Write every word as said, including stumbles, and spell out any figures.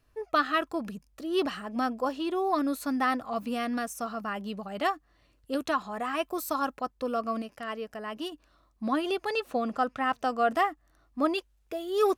पाहाडको भित्री भागमा गहिरो अनुसन्धान अभियानमा सहभागी भएर एउटा हराएको सहर पत्तो लगाउने कार्यका लागि मैले पनि फोन कल प्राप्त गर्दा म निकै उत्साहित थिएँ।